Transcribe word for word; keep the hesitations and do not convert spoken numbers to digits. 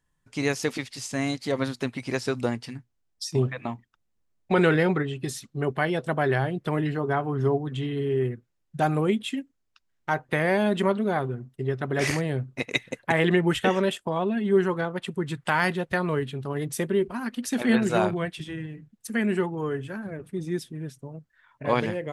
Queria ser o fifty Cent e ao mesmo tempo que queria ser o Dante, né? Por Sim. que não? Mano, eu lembro de que esse- meu pai ia trabalhar, então ele jogava o jogo de da noite até de madrugada. Ele ia trabalhar de manhã. Aí ele me buscava na escola e eu jogava, tipo, de tarde até a noite. Então a gente sempre, ah, o que que você fez no jogo Revezava. antes de. O que você fez no jogo hoje? Ah, eu fiz isso, fiz isso. Então, era bem Olha, legal.